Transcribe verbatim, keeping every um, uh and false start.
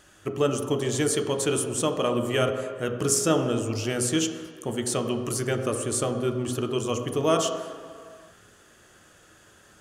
Planos de contingência pode ser a solução para aliviar a pressão nas urgências, convicção do Presidente da Associação de Administradores Hospitalares.